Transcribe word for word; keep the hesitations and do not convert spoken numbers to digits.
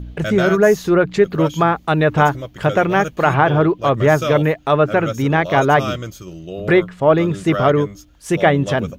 विद्यार्थीहरूलाई सुरक्षित रूपमा अन्यथा खतरनाक प्रहारहरू अभ्यास गर्ने अवसर दिनका लागि ब्रेक फलिङ सिपहरू सिकाइन्छन्।